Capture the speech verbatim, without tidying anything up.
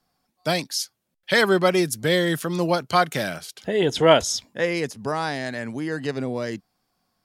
Thanks. Hey, everybody, it's Barry from the What Podcast. Hey, it's Russ. Hey, it's Brian, and we are giving away